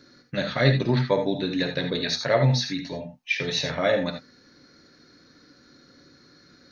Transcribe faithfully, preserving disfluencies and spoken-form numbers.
Нехай дружба буде для тебе яскравим світлом, що осягає мети.